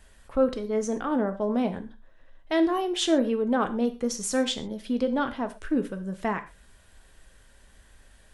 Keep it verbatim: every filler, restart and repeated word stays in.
quoted as an honorable man, and I am sure he would not make this assertion if he did not have proof of the fact.